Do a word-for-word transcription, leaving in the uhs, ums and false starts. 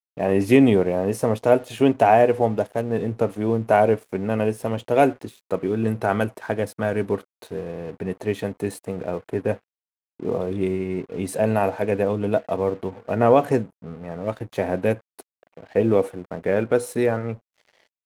يعني جينيور يعني لسه ما اشتغلتش، وانت عارف هو مدخلني الانترفيو وانت عارف ان انا لسه ما اشتغلتش. طب يقول لي انت عملت حاجه اسمها ريبورت بنتريشن تيستنج او كده، ي- يسالني على حاجه دي اقول له لا برضه انا واخد، يعني واخد شهادات حلوه في المجال، بس يعني